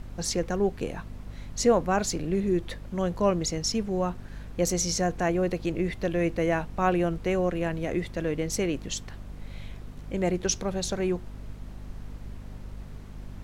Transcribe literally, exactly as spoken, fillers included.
sieltä lukea. Se on varsin lyhyt, noin kolmisen sivua, ja se sisältää joitakin yhtälöitä ja paljon teorian ja yhtälöiden selitystä. Emeritusprofessori Jukka